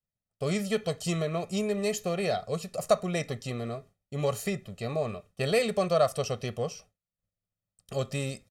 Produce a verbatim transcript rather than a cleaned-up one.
Το ίδιο το κείμενο είναι μια ιστορία, όχι αυτά που λέει το κείμενο, η μορφή του και μόνο. Και λέει λοιπόν τώρα αυτός ο τύπος ότι